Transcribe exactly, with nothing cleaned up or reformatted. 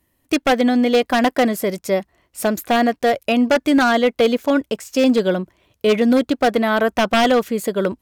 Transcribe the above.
പതിനൊന്നിലെ കണക്കനുസരിച്ച് സംസ്ഥാനത്ത് എൺപത്തിനാല് ടെലിഫോൺ എക്സ്ചേഞ്ചുകളും എഴുന്നൂറ്റി പതിനാറ് തപാൽ ഓഫീസുകളും